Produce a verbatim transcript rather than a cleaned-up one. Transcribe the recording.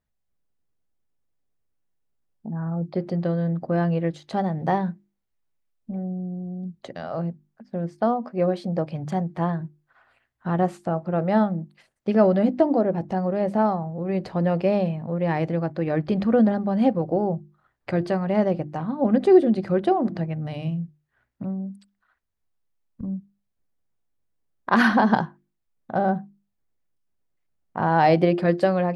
아, 어쨌든 너는 고양이를 추천한다. 음, 저로서 그게 훨씬 더 괜찮다. 알았어. 그러면 네가 오늘 했던 거를 바탕으로 해서 우리 저녁에 우리 아이들과 또 열띤 토론을 한번 해보고 결정을 해야 되겠다. 아, 어느 쪽이 좋은지 결정을 못 하겠네. 음, 음. 아, 어, 아, 아이들이 결정을